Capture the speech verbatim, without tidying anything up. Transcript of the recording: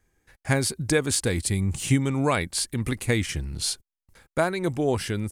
has devastating human rights implications. Banning abortion